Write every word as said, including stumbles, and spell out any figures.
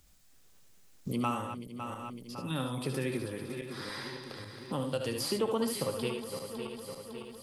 にまん、にまん、にまん。うん、削れる削れる。うん、だって、水道光熱費とか結構、